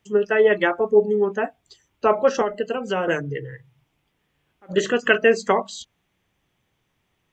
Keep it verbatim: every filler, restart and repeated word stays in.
मिलता है या गैप अप ओपनिंग होता है तो आपको शॉर्ट की तरफ ज़्यादा ध्यान देना है। अब डिस्कस करते हैं स्टॉक्स।